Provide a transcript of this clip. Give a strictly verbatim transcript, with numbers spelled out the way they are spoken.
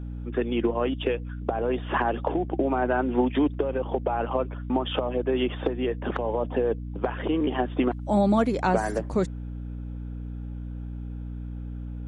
نیروهایی که برای سرکوب اومدن وجود داره. خب به هر حال ما شاهد یک سری اتفاقات وخیمی هستیم. آماری از بله.